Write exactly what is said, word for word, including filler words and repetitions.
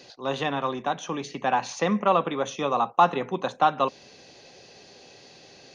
la Generalitat sol·licitarà sempre la privació de la pàtria potestat del